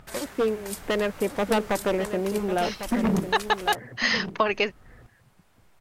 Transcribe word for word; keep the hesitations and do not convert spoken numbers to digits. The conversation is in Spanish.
sin tener que pasar papeles en ningún lado. Porque